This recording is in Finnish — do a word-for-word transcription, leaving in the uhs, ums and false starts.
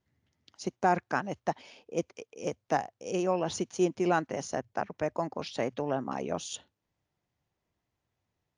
sit tarkkaan, että, et, että ei olla sit siinä tilanteessa, että rupeaa konkursseja tulemaan, jos,